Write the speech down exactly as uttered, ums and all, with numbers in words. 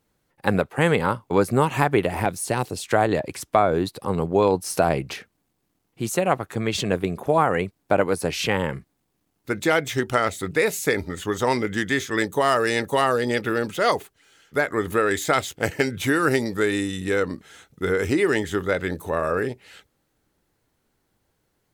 And the Premier was not happy to have South Australia exposed on the world stage. He set up a commission of inquiry, but it was a sham. The judge who passed the death sentence was on the judicial inquiry inquiring into himself. That was very sus. And during the um, the hearings of that inquiry,